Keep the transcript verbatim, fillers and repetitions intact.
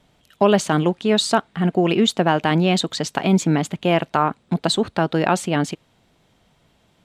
Ollessaan lukiossa hän kuuli ystävältään Jeesuksesta ensimmäistä kertaa, mutta suhtautui asiaan